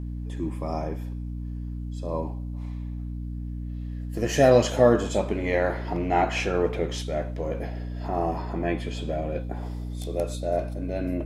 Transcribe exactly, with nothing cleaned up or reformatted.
two five. So for the shadowless cards, it's up in the air. I'm not sure what to expect, but uh, I'm anxious about it. So that's that. And then